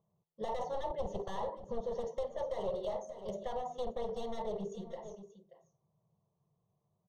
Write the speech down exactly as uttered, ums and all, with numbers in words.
La casona principal, con sus extensas galerías, estaba siempre llena de visitas.